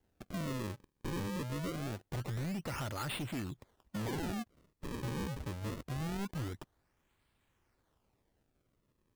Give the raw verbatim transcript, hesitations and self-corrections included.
प्रतिबिम्बितः राशिः